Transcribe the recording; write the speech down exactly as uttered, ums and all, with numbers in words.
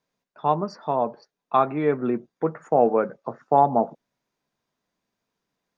Thomas Hobbes arguably put forward a form of